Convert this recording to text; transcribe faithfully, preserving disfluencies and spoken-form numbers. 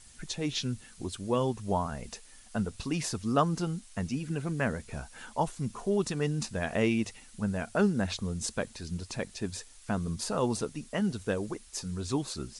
reputation was worldwide, and the police of London and even of America often called him in to their aid when their own national inspectors and detectives found themselves at the end of their wits and resources.